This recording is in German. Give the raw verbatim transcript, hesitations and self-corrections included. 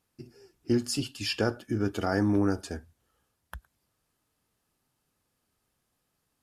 Hielt sich die Stadt über drei Monate.